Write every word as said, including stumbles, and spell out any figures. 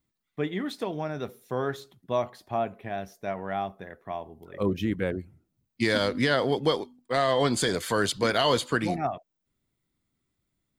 But you were still one of the first Bucks podcasts that were out there, probably. O G, baby. Yeah, yeah. Well, well I wouldn't say the first, but I was pretty. Wow.